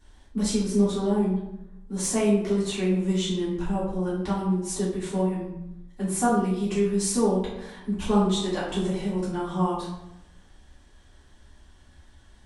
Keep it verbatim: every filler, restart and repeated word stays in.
But he was not alone. The same glittering vision in purple and diamond stood before him, and suddenly he drew his sword and plunged it up to the hilt in her heart.